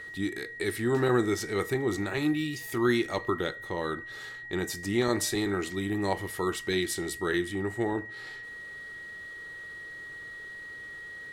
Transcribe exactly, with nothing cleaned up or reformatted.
Do you, if you remember this, I think it was ninety-three Upper Deck card, and it's Deion Sanders leading off of first base in his Braves uniform.